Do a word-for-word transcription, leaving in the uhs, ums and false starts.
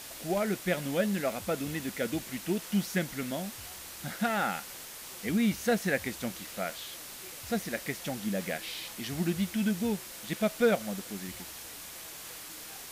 Quoi, le Père Noël ne leur a pas donné de cadeau plus tôt, tout simplement? Ah! Et oui, ça c'est la question qui fâche. Ça c'est la question qui la gâche. Et je vous le dis tout de go, j'ai pas peur moi de poser des questions.